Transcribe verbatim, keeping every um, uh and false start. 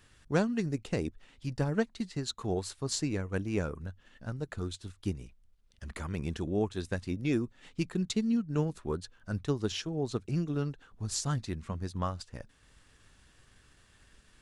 Rounding the Cape, he directed his course for Sierra Leone and the coast of Guinea, and coming into waters that he knew, he continued northwards until the shores of England were sighted from his masthead.